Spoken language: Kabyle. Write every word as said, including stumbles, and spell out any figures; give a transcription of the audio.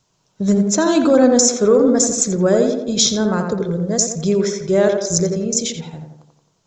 D netta i yuran asefru Mass Aselway i yecna Meɛtub Lwennas deg yiwet tgar tezlatin-is icebḥen.